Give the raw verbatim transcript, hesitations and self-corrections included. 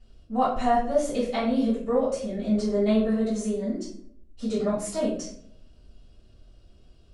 What purpose, if any, had brought him into the neighbourhood of Zealand? He did not state.